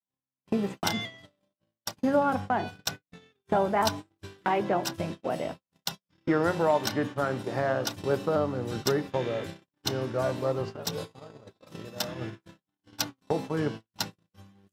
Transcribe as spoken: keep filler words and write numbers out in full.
He was fun. He was a lot of fun. So that's, I don't think, what if. You remember all the good times you had with them, and we're grateful that, you know, God let us have that time with them, you know. And hopefully